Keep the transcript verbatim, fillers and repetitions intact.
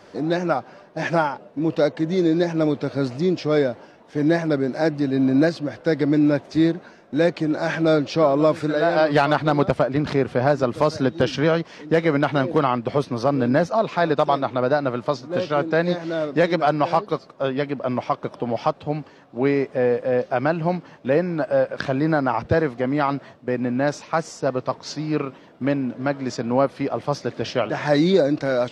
ان احنا احنا متاكدين ان احنا متخاذلين شويه في ان احنا بنأدي، لان الناس محتاجه منا كتير، لكن احنا ان شاء الله في الايام يعني احنا متفائلين خير في هذا الفصل التشريعي. يجب ان احنا نكون عند حسن ظن الناس. اه الحالي طبعا احنا بدانا في الفصل التشريعي الثاني، يجب ان نحقق يجب ان نحقق طموحاتهم واملهم، لان خلينا نعترف جميعا بان الناس حاسه بتقصير من مجلس النواب في الفصل التشريعي. ده حقيقه. انت